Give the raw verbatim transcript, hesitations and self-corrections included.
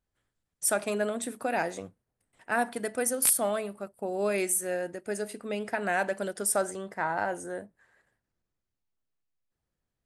Só que ainda não tive coragem. Ah, porque depois eu sonho com a coisa, depois eu fico meio encanada quando eu tô sozinha em casa.